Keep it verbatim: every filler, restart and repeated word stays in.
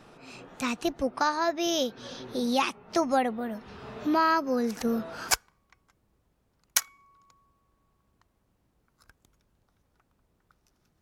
তাতে পোকা হবে এই এত বড় বড়, মা বলতো।